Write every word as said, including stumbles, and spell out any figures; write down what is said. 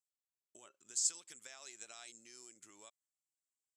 what, the Silicon Valley that I knew and grew up